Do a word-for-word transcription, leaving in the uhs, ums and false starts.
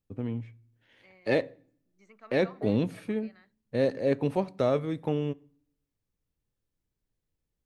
exatamente. É, Dizem que é o é melhor mesmo pra conf, correr, né? é, é confortável e com